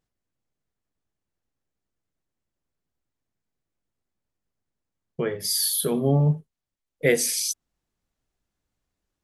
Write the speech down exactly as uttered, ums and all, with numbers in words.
Pues sumo es